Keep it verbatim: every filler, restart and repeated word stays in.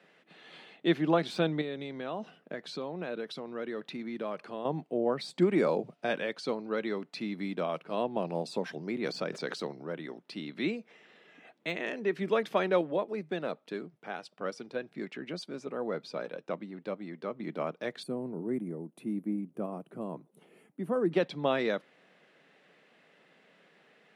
If you'd like to send me an email, xzone at x zone radio t v dot com or studio at x zone radio t v dot com on all social media sites, X Zone Radio T V. And if you'd like to find out what we've been up to, past, present, and future, just visit our website at w w w dot x zone radio t v dot com. Before we get to my... Uh,